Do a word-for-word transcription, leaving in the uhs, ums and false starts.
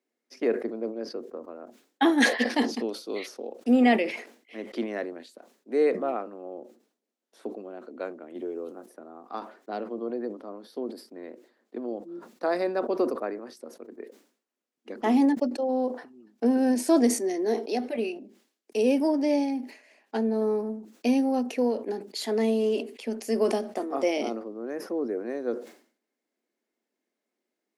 好きやってくんでもねちょっとから。そうそうそう。気になる。ね、気になりました。で、まああのそこもなんかガンガンいろいろなってたな。あ、なるほどね。でも楽しそうですね。でも大変なこととかありました？それで。逆に。大変なこと、うん、そうですね。なやっぱり英語であの英語が今日な社内共通語だったので。あ、なるほどね。そうだよね。だ